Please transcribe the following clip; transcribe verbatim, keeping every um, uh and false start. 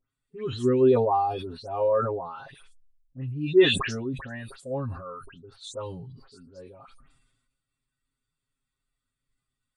he was really alive as thou art alive, and he did truly transform her to the stone, said Zadok.